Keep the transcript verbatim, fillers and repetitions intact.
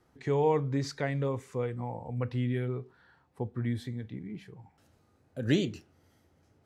cure this kind of uh, you know material for producing a T V show? Read.